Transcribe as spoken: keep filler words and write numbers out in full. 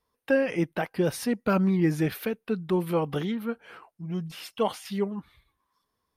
est à classer parmi les effets d'overdrive ou de distorsion.